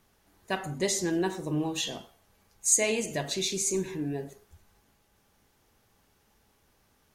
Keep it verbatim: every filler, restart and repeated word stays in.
Taqeddact n Nna Feḍmuca tesɛa-as-d aqcic i Si Mḥemmed.